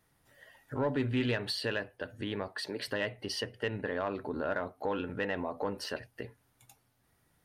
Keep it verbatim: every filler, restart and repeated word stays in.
Robbie Williams seletab viimaks, miks ta jättis septembri algul ära kolm Venemaa kontserti.